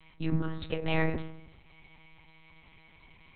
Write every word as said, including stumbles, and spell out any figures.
You must get married.